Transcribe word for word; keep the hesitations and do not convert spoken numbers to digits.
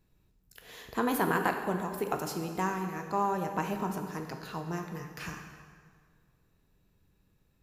ถ้าไม่สามารถตัดคนท็อกซิกออกจากชีวิตได้นะก็อย่าไปให้ความสำคัญกับเขามากนักค่ะ